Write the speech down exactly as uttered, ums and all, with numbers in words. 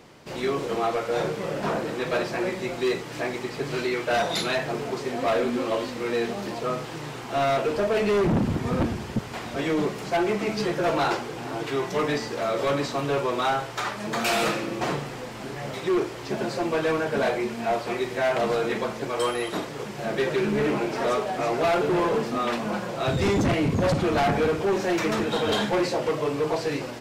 यो ढोमाबाट नेपाली साङ्गीतिकले साङ्गीतिक क्षेत्रले एउटा नयाँ खालको कोसिस पायो जुन अविस्मरणीय छ र तपाईँले यो साङ्गीतिक क्षेत्रमा जो प्रवेश गर्ने सन्दर्भमा यो क्षेत्रसम्म ल्याउनका लागि सङ्गीतकार अब नेपथ्यमा रहने व्यक्तिहरू पनि हुनुहुन्छ उहाँहरूको दिन चाहिँ कस्तो लाग्यो र को चाहिँ व्यक्तिले तपाईँलाई बढी सपोर्ट गर्नुभयो कसरी